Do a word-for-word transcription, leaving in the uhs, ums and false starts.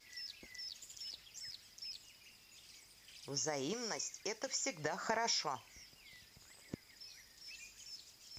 Взаимность – это всегда хорошо.